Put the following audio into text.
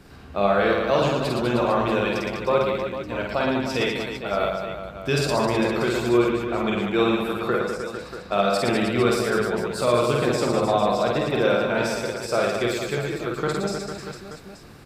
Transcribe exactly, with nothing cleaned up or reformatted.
are eligible to win the Army that I take the buggy. And I plan to take uh, this Army that Chris Wood, I'm going to be building for Chris. Uh, it's going to be U S Airborne. So I was looking at some of the models. I did get a nice size gift certificate for Christmas.